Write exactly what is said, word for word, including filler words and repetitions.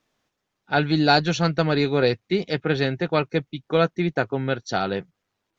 Al villaggio Santa Maria Goretti è presente qualche piccola attività commerciale.